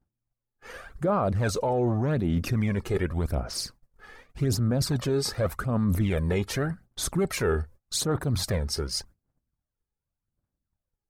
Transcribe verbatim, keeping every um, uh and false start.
God has already communicated with us. His messages have come via nature, Scripture, circumstances.